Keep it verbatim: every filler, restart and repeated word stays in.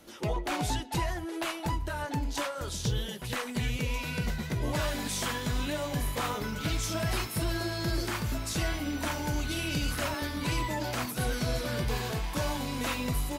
我不是天命，但这是天意。万世流芳一锤子，千古遗憾一步子。功名富